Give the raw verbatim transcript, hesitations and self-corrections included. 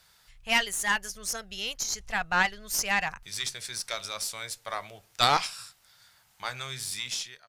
realizadas nos ambientes de trabalho no Ceará. Existem fiscalizações para multar, mas não existe...